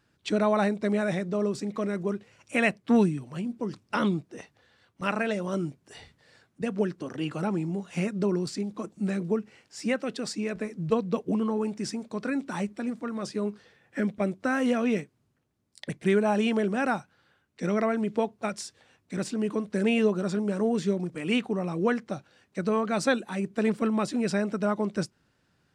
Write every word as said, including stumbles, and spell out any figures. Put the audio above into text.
Choraba la gente mía de G W cinco Network, el estudio más importante, más relevante de Puerto Rico ahora mismo, G W cinco Network, siete ocho siete, dos dos uno, nueve cinco tres cero. Ahí está la información en pantalla. Oye, escríbele al email, mira, quiero grabar mi podcast, quiero hacer mi contenido, quiero hacer mi anuncio, mi película, la vuelta, ¿qué tengo que hacer? Ahí está la información y esa gente te va a contestar.